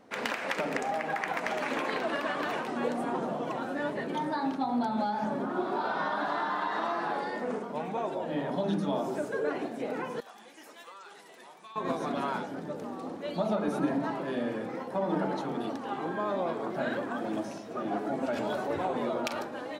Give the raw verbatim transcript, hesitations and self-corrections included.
皆さんこんばんは。こんばんは。えー、本日はまずはですね、えー、玉野学長に会いたいと思います。えー、今回は